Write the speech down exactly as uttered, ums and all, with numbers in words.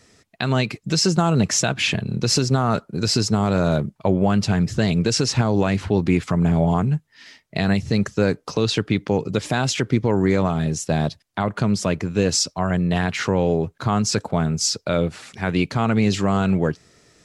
And like, this is not an exception. This is not, this is not a, a one-time thing. This is how life will be from now on. And I think the closer people, the faster people realize that outcomes like this are a natural consequence of how the economy is run, where